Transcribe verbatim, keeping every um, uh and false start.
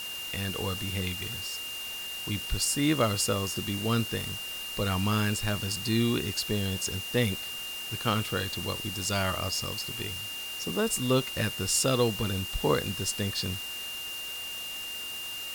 and or behaviors. We perceive ourselves to be one thing, but our minds have us do, experience, and think the contrary to what we desire ourselves to be. So let's look at the subtle but important distinction